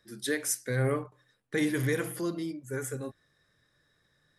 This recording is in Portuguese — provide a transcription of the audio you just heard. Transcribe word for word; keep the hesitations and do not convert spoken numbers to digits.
do Jack Sparrow para ir ver flamingos. Essa não.